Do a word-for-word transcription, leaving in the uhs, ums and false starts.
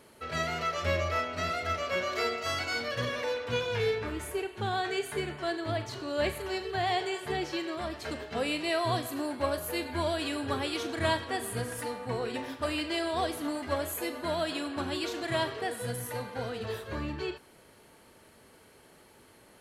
Ой, серпани, серпаночку, возьми мене за жіночку. Ой, не озьму, бо сибою, маєш брата за собою. Ой, не озьму, бо сибою, маєш брата за собою. Ой, не